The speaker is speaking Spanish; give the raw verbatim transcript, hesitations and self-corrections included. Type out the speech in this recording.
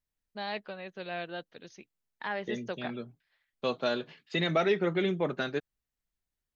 nada con eso, la verdad, pero sí, a veces toca. Entiendo. Total. Sin embargo, yo creo que lo importante